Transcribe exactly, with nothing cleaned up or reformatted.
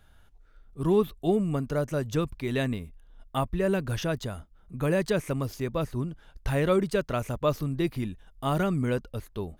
रोज ॐ मंत्राचा जप केल्याने आपल्याला घशाच्या, गळ्याच्या समस्येपासून थायरॉईडच्या त्रासापासून देखील आराम मिळत असतो.